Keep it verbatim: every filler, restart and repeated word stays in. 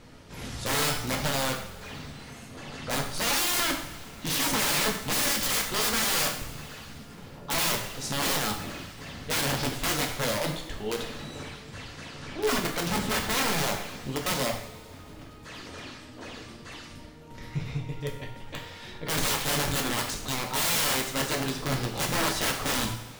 Så, Laporte. Godt. Så! De super! Laporte! Oh, das war einer. Ja, wir haben schon Faserfeuer und tot. Uh, mit ganz schön viel Feuer. Umso besser. Da kannst du auch gleich noch eine Max bringen. Ah, jetzt weiß ich, wo die Sekunden von Opus herkommen.